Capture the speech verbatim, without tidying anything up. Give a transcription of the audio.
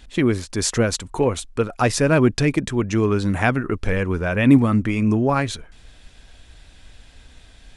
She was distressed, of course, but I said I would take it to a jeweler's and have it repaired without anyone being the wiser.